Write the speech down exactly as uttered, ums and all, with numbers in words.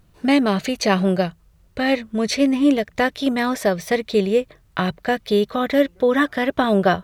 मैं माफी चाहूँगा, पर मुझे नहीं लगता कि मैं उस अवसर के लिए आपका केक ऑर्डर पूरा कर पाऊँगा।